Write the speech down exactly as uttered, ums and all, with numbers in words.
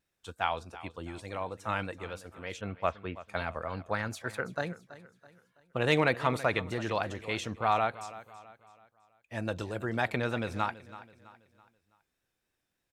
There's thousands of people using it all the time that give us information. Plus, we kind of have our own plans for certain things. But I think when it comes to like a digital education product and the delivery mechanism is not